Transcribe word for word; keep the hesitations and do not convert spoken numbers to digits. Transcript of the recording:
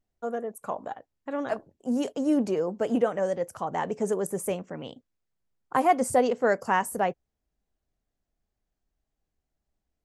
know that it's called that. I don't know. Uh, you, you do, but you don't know that it's called that because it was the same for me. I had to study it for a class that I